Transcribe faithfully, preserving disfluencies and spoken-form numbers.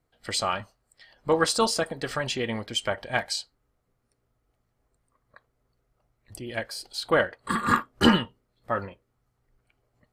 for psi, but we're still second differentiating with respect to x. dx squared. Pardon me.